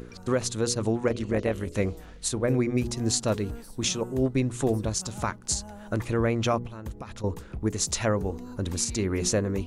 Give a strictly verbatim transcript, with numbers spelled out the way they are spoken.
The rest of us have already read everything, so when we meet in the study, we shall all be informed as to facts and can arrange our plan of battle with this terrible and mysterious enemy.